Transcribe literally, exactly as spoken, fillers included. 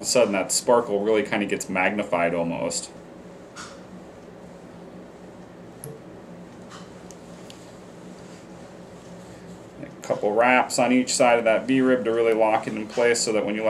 All of a sudden that sparkle really kind of gets magnified almost. A couple wraps on each side of that V-rib to really lock it in place so that when you